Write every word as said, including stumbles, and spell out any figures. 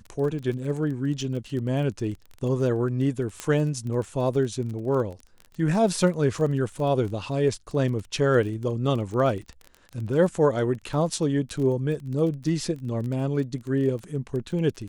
supported in every region of humanity, though there were neither friends nor fathers in the world. You have certainly from your Father the highest claim of charity, though none of right, and therefore I would counsel you to omit no decent nor manly degree of importunity,